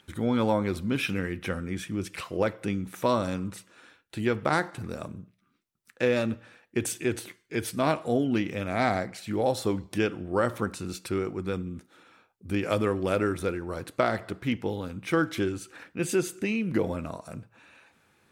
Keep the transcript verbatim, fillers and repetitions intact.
Going along his missionary journeys, he was collecting funds to give back to them. And it's it's it's not only in Acts, you also get references to it within the other letters that he writes back to people and churches. And it's this theme going on.